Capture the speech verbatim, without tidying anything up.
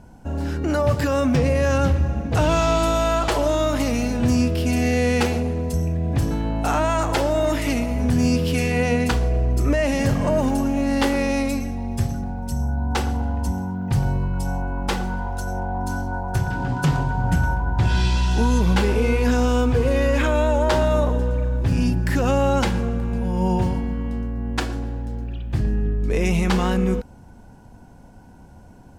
Mehemanu